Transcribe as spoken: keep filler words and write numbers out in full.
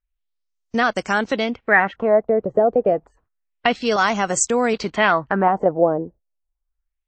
Not the confident, brash character to sell tickets. I feel I have a story to tell, a massive one.